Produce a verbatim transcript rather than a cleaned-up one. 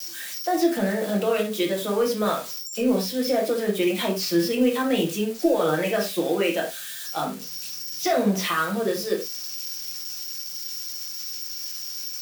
但是可能很多人觉得说，为什么？诶，我是不是现在做这个决定太迟？是因为他们已经过了那个所谓的，嗯，正常或者是